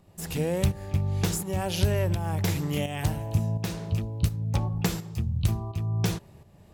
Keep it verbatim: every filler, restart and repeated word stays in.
Снежинок нет.